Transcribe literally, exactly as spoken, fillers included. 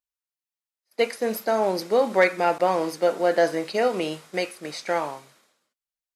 Sticks and stones will break my bones, but what doesn't kill me makes me strong.